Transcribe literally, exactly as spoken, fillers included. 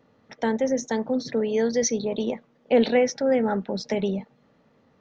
Los portantes están construidos de sillería, el resto de mampostería.